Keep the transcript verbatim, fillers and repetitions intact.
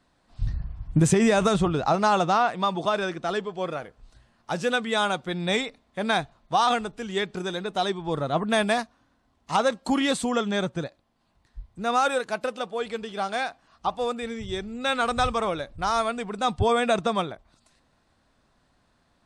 இந்த செய்தி அதான் சொல்லுது. அதனால தான் இமாம் புகாரி அதுக்கு தலைப்பு போடுறாரு, அஜ்னபியான பெண்ணை என்ன வாகனத்தில் ஏற்றுதல் என்று தலைப்பு போடுறாரு. அப்படின்னா என்ன, அதற்குரிய சூழல் நேரத்தில் இந்த மாதிரி ஒரு கட்டத்தில் போய் கண்டிக்கிறாங்க. அப்போ வந்து என்ன நடந்தாலும் பரவாயில்ல, நான் வந்து இப்படி தான் போவேன்னு அர்த்தம் அல்ல.